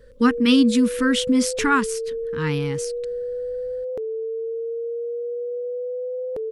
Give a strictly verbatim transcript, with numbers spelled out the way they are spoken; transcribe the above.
"What made you first mistrust?" I asked.